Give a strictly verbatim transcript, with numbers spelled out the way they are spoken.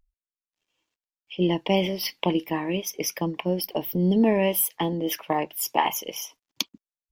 "Phyllopezus pollicaris" is composed of numerous undescribed species.